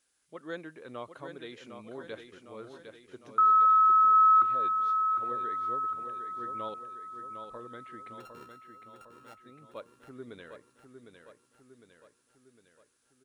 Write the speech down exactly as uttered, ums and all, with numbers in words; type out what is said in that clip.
What rendered an accommodation more desperate was that the heads, however exorbitant, were acknowledged. Parliamentary committee, nothing but preliminary.